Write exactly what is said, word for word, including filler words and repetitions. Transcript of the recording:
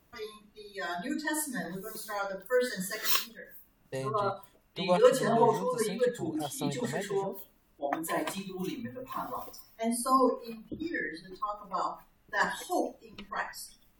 The, the uh, New Testament, we're going to start the first and second Peter. 那么彼得前后书的一个主题就是说我们在基督里面的盼望。And so in Peter, we talk about that hope in Christ.